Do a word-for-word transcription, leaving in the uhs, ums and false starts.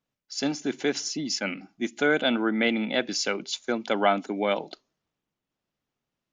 Since the fifth season, the third and remaining episodes filmed around the world.